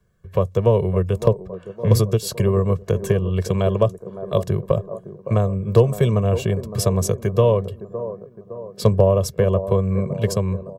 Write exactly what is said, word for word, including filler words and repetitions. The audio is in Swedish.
på att det var over the top. Och så skruvar de upp det till liksom elva, alltihopa. Men de filmerna är ju inte på samma sätt idag som bara spelar på en liksom